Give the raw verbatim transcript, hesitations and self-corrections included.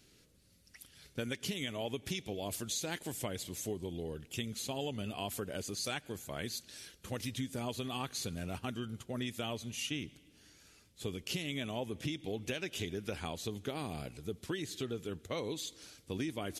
Then the king and all the people offered sacrifice before the Lord. King Solomon offered as a sacrifice twenty-two thousand oxen and one hundred twenty thousand sheep. So the king and all the people dedicated the house of God. The priests stood at their posts, the Levites